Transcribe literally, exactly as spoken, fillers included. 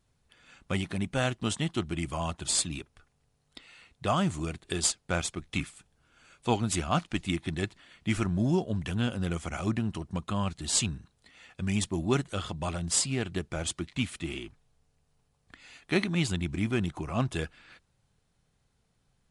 maar jy kan die perd mos net tot by die water sleep. Daai woord is perspektief. Volgens die Hart beteken dit die vermoë om dinge in hulle verhouding tot mekaar te sien. 'n Mens behoort 'n gebalanseerde perspektief te hê. Kyk 'n mens na die briewe in die koerante,